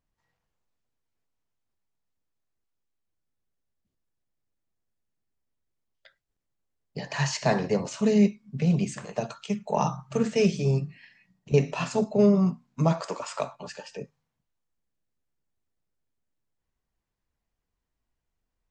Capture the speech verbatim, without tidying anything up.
いや、確かに、でもそれ便利ですよね。だから結構 Apple 製品、え、パソコン、Mac とかですかもしかして。